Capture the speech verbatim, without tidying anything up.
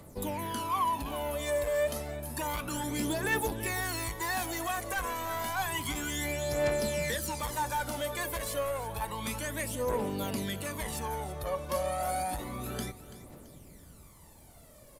Como ye, gado we relevo que we wata. Beso banga gado me que vejo, gado me que vejo, gado me que vejo, papa.